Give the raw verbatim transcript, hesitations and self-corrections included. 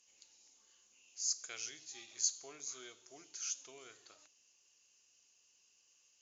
скажите используя пульт что это